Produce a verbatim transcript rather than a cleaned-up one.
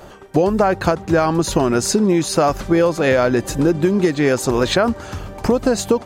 Bondi katliamı sonrası New South Wales eyaletinde dün gece yasalaşan protesto